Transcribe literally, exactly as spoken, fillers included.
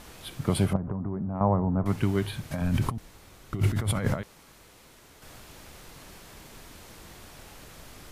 It's because if I don't do it now, I will never do it, and good because I. I